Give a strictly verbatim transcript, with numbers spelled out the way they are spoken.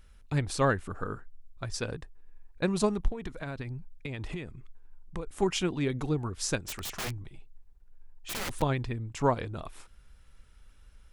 "I am sorry for her," I said, and was on the point of adding, "and him," but fortunately a glimmer of sense restrained me. "She will find him dry enough."